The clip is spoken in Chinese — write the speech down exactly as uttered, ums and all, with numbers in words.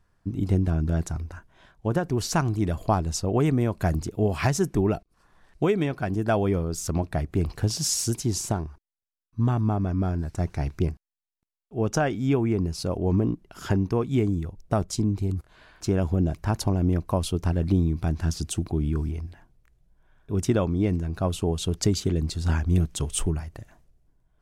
一天到晚都在长大。我在读上帝的话的时候，我也没有感觉，我还是读了，我也没有感觉到我有什么改变。可是实际上慢慢慢慢的在改变。我在幼院的时候，我们很多院友到今天结了婚了，他从来没有告诉他的另一半他是住过幼院的。我记得我们院长告诉我说，这些人就是还没有走出来的。